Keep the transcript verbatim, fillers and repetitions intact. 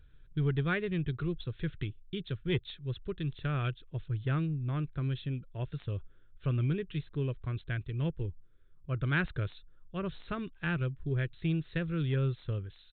We were divided into groups of fifty, each of which was put in charge of a young non-commissioned officer from the military school of Constantinople, or Damascus, or of some Arab who had seen several years' service.